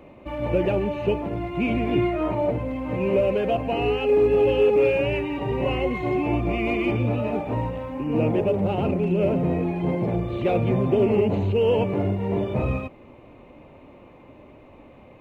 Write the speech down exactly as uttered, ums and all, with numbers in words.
Deia un subtil, la meva parla ben plausibil, la meva parla ja diu d'on soc.